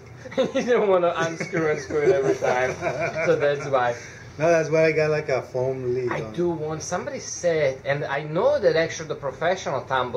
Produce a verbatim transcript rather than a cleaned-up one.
You don't want to unscrew and screw it every time, so that's why. No, that's why I got like a foam lid. I on. do want. Somebody said, and I know that actually the professional tumbler